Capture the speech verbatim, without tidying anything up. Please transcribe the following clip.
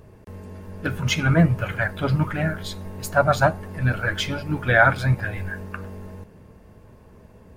El funcionament dels reactors nuclears està basat en les reaccions nuclears en cadena.